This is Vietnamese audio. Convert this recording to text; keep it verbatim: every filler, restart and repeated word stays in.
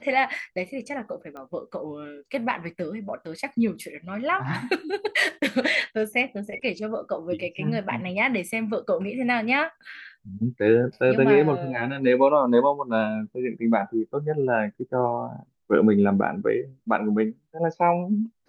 Thế là đấy, thế thì chắc là cậu phải bảo vợ cậu ờ, kết bạn với tớ, thì bọn tớ chắc nhiều chuyện để nói lắm. À, tớ, tớ sẽ tớ sẽ kể cho vợ cậu về chính cái cái xác. người Ừ. bạn này nhá, để xem vợ cậu nghĩ thế nào nhá. tớ, tớ, Nhưng tớ nghĩ một mà phương án là nếu mà nó nếu mà một là xây dựng tình bạn thì tốt nhất là cứ cho vợ mình làm bạn với bạn của mình, thế là xong.